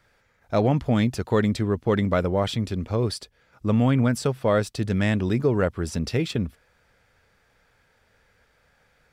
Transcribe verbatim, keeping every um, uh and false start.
At one point, according to reporting by the Washington Post, Lemoine went so far as to demand legal representation.